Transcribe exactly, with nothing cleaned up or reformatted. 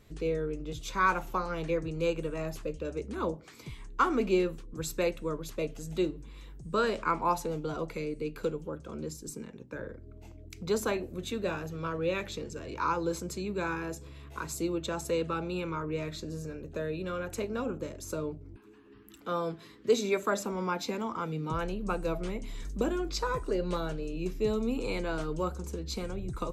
there and just try to find every negative aspect of it. No, I'm gonna give respect where respect is due. But I'm also gonna be like, okay, they could have worked on this, this, and that, and the third. Just like with you guys, my reactions. I, I listen to you guys. I see what y'all say about me and my reactions, this, and the third, you know, and I take note of that. So, um, this is your first time on my channel. I'm Imani by government, but I'm Chocolate Imani, you feel me? And uh, welcome to the channel, you co